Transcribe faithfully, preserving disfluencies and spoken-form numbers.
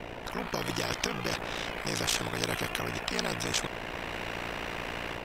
Krumpál, vigyázz többre, nézesse meg a gyerekekkel, hogy itt én edzel, és